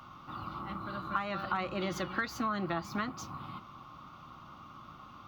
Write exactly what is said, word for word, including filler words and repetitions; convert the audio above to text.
And for the first I have. I, it is a personal investment.